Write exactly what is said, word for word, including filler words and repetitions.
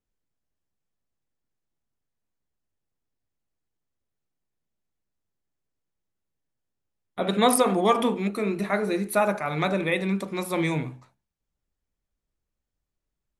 بتنظم، وبرضه ممكن دي حاجه زي دي تساعدك على المدى البعيد ان انت تنظم يومك.